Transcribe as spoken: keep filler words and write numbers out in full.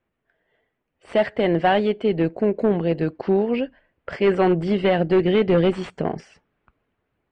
Certaines variétés de concombres et de courges présentent divers degrés de résistance.